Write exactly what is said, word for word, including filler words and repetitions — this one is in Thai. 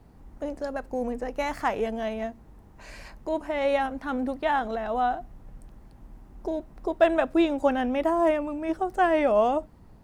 มึงเจอแบบกูมึงจะแก้ไขยังไงอะกูพยายามทำทุกอย่างแล้วอะกูกูเป็นแบบผู้หญิงคนนั้นไม่ได้อะมึงไม่เข้าใจหรอ